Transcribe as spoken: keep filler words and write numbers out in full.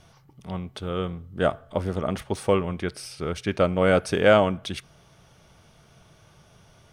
Und ähm, ja, auf jeden Fall anspruchsvoll und jetzt äh, steht da ein neuer C R und ich